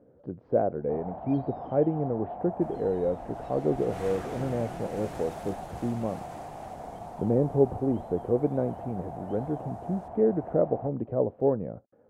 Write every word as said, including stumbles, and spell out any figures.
Saturday and accused of hiding in a restricted area of Chicago's O'Hare International Airport for three months. The man told police that COVID nineteen had rendered him too scared to travel home to California,